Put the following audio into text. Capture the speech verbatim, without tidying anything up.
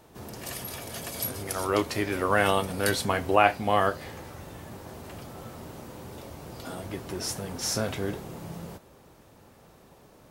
I'm going to rotate it around, and there's my black mark. I'll get this thing centered.